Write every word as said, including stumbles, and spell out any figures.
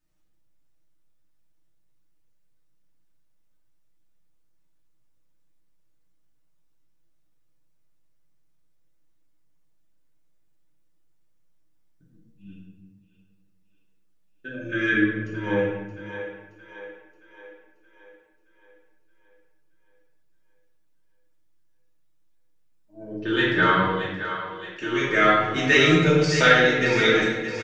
É, é, é, é. Oh, que legal, que legal, que legal. E daí então tu sai ali de manhã,